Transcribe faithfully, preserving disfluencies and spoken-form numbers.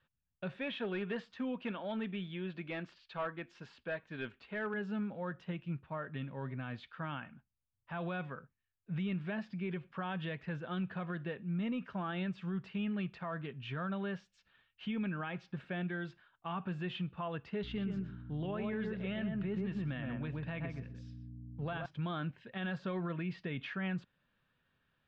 Officially, this tool can only be used against targets suspected of terrorism or taking part in organized crime. However, the investigative project has uncovered that many clients routinely target journalists, human rights defenders, opposition politicians, lawyers, and, and businessmen with Pegasus. Last month, N S O released a trans